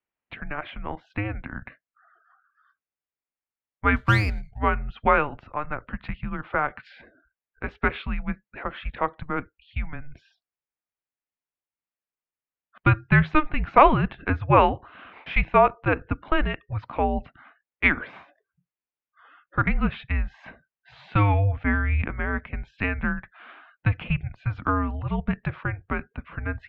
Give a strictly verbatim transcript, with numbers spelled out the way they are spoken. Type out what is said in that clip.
international standard. My brain runs wild on that particular fact, especially with how she talked about humans. But there's something solid as well. She thought that the planet was called Earth. Her English is so very American standard. The cadences are a little bit different, but the pronunciation